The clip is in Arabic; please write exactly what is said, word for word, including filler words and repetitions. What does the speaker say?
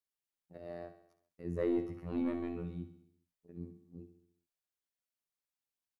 آه، زي تكريما منه ليه.